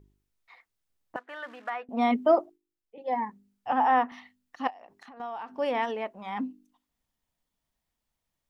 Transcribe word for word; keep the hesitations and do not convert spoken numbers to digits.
Tapi lebih baiknya itu iya, heeh, ka kalau aku ya lihatnya